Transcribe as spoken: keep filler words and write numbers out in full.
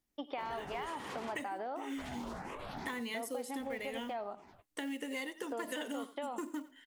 क्या हो गया तुम बता दो। तानिया, तो सोचना क्वेश्चन पूछो तो पड़ेगा। क्या हुआ? तभी तो कह रहे तुम बता सोचो दो। सोचो